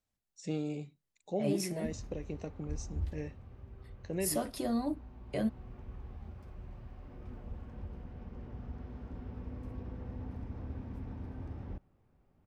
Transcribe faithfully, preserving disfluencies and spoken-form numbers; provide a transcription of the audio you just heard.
Sim, É comum isso, né? demais pra quem tá começando. É, Só canelite. que eu não, eu